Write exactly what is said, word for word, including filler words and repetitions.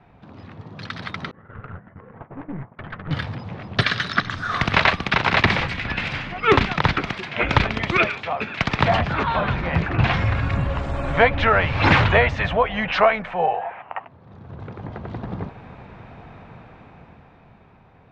Victory! This is what you trained for.